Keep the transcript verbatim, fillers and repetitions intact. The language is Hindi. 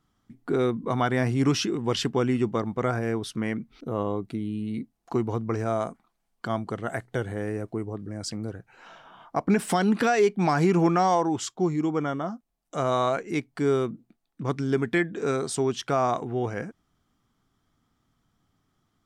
हमारे यहाँ हीरो वर्शिप वाली जो परंपरा है उसमें आ, कि कोई बहुत बढ़िया काम कर रहा एक्टर है या कोई बहुत बढ़िया सिंगर है, अपने फ़न का एक माहिर होना और उसको हीरो बनाना आ, एक बहुत लिमिटेड सोच का वो है।